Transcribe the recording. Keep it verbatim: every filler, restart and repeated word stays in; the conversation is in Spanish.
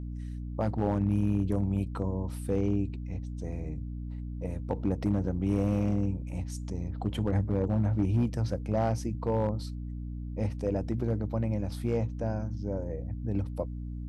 Bad Bunny, John Mico, Fake, este, eh, pop latino también, este, escucho por ejemplo algunas viejitas, o sea, clásicos, este, la típica que ponen en las fiestas, o sea, de, de los pop,